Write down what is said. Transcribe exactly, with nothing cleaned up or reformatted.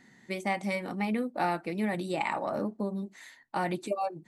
visa thêm ở mấy nước, ờ, kiểu như là, đi dạo ở phương ờ, đi chơi.